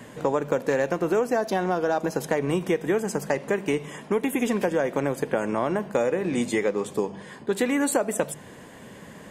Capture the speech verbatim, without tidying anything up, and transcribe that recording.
Cover करते रहते हैं। तो जरूर से आज चैनल में अगर आपने सब्सक्राइब नहीं किया तो जरूर से सब्सक्राइब करके नोटिफिकेशन का जो आइकॉन है उसे टर्न ऑन कर लीजिएगा दोस्तों। तो चलिए दोस्तों अभी सब